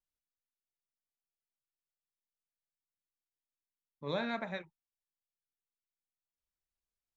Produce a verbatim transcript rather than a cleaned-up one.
والله لعبة حلوة.